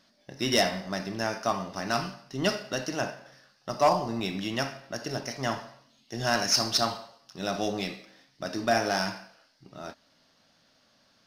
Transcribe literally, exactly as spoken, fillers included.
cái dạng mà chúng ta cần phải nắm. Thứ nhất đó chính là nó có một cái nghiệm duy nhất, đó chính là cắt nhau. Thứ hai là song song, nghĩa là vô nghiệm. Và thứ ba là uh,